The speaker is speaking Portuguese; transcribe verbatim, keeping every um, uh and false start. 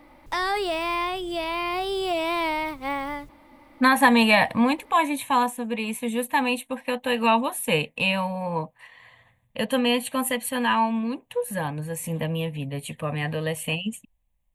Oh, yeah, yeah, yeah. Nossa, amiga, muito bom a gente falar sobre isso, justamente porque eu tô igual a você. Eu, eu tomei anticoncepcional há muitos anos, assim, da minha vida, tipo, a minha adolescência.